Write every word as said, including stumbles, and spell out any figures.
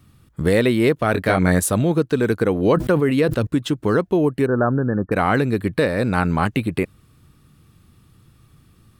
வேலையே பார்க்காம சமூகத்துல இருக்கிற ஓட்ட வழியா தப்பிச்சு பொழப்ப ஓட்டிறலாம்னு நினைக்கிற ஆளுங்க கிட்ட நான் மாட்டிக்கிட்டேன்.